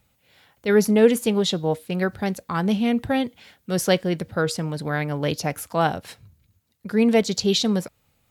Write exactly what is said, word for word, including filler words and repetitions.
There was no distinguishable fingerprints on the handprint. Most likely the person was wearing a latex glove. Green vegetation was